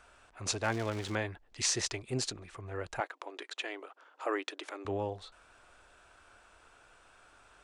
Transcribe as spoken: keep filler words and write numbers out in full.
and Sir Daniel and his men, desisting instantly from their attack upon Dick's chamber, hurried to defend the walls.